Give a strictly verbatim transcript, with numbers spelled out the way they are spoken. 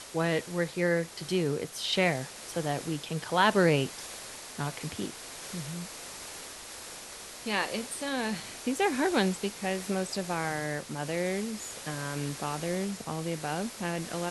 what we're here to do. It's share so that we can collaborate, not compete. Mm-hmm. Yeah, it's uh, these are hard ones because most of our mothers, um, fathers, all the above, had a lot